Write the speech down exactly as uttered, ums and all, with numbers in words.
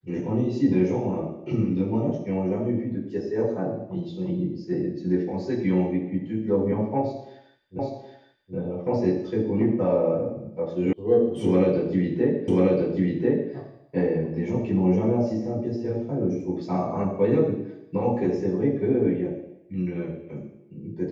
Je connais ici des gens euh, de mon âge qui n'ont jamais vu de pièce théâtrale. Ils sont, ils- c'est c'est des Français qui ont vécu toute leur vie en France. Euh, La France est très connue par, par ce genre Ouais, bien sûr. voilà, d'activité, voilà, d'activité. Et des gens qui n'ont jamais assisté à une pièce théâtrale, je trouve ça incroyable. Donc, euh, c'est vrai qu'il y a une, euh,